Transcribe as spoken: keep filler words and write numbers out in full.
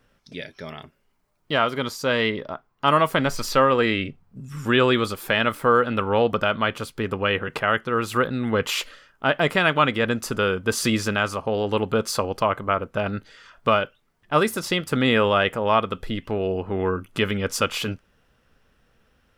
yeah, going on. Yeah, I was gonna say, I don't know if I necessarily really was a fan of her in the role, but that might just be the way her character is written, which I, I kind of want to get into the, the season as a whole a little bit, so we'll talk about it then. But at least it seemed to me like a lot of the people who were giving it such